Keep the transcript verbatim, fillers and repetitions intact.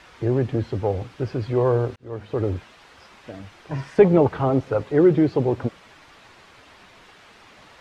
Irreducible. This is your, your sort of signal concept. Irreducible.